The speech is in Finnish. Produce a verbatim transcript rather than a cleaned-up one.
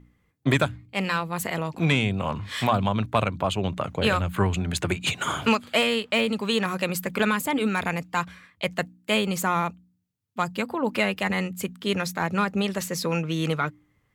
Mitä? Enää on vaan se elokuva. Niin on. Maailma on mennyt parempaan suuntaan, kuin ei enää Frozen-nimistä viinaa. Mutta ei, ei niinku viinahakemista. Kyllä mä sen ymmärrän, että, että teini saa, vaikka joku lukioikäinen sit kiinnostaa, että no, että miltä se sun viini vaikka